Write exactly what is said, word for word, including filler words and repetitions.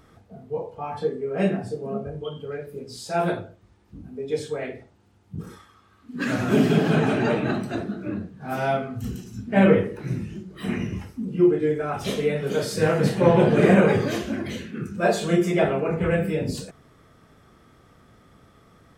What part are you in? I said, well, I'm in First Corinthians seven. And they just went. um, anyway, you'll be doing that at the end of this service probably. Anyway, let's read together First Corinthians